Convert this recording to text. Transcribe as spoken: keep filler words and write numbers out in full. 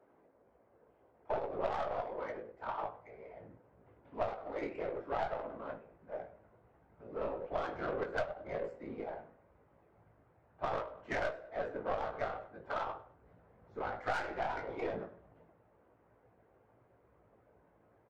pulled the rod all the way to the top, and luckily it was right on the money. The, the little plunger was up against the uh, pump just as the rod got to the top. So I tried it out again.